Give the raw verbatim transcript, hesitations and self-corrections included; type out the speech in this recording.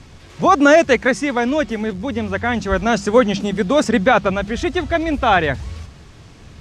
Вот на этой красивой ноте мы будем заканчивать наш сегодняшний видос. Ребята, напишите в комментариях,